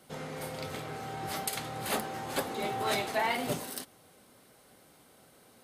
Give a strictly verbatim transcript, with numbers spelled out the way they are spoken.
Paris.